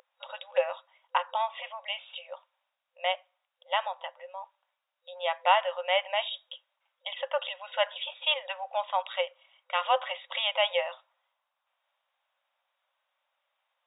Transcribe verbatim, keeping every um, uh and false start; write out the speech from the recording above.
votre douleur, à panser vos blessures. Mais, lamentablement, il n'y a pas de remède magique. Il se peut qu'il vous soit difficile de vous concentrer, car votre esprit est ailleurs.